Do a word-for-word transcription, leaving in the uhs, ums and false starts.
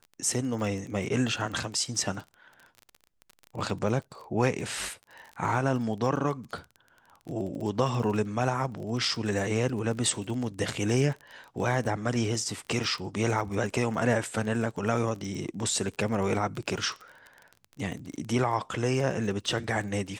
سنه ما ما يقلش عن خمسين سنة، واخد بالك، واقف على المدرج و- وظهره للملعب ووشه للعيال ولابس هدومه الداخلية، وقاعد عمال يهز في كرشه وبيلعب، وبعد كده يقوم قالع الفانيلا كلها ويقعد يبص للكاميرا ويلعب بكرشه. يعني دي دي العقلية اللي بتشجع النادي.